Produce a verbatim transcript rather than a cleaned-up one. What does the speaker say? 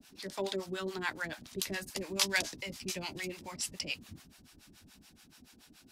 your folder will not rip, because it will rip if you don't reinforce the tape.